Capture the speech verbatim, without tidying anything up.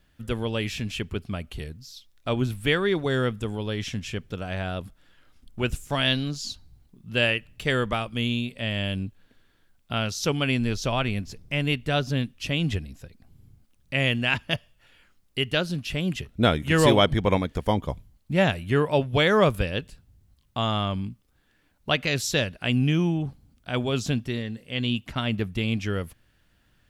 the relationship with my kids. I was very aware of the relationship that I have with friends that care about me and uh, so many in this audience, and it doesn't change anything. And that, it doesn't change it. No, you can you're see a- why people don't make the phone call. Yeah, you're aware of it. Um, like I said, I knew I wasn't in any kind of danger of